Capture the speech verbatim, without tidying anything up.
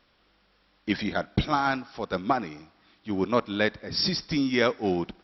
If you had planned for the money, you would not let a sixteen-year-old